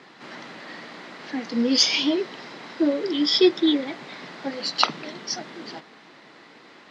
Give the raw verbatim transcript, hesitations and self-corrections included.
for the music. Well, you should hear it. I'll just check it. Something's up.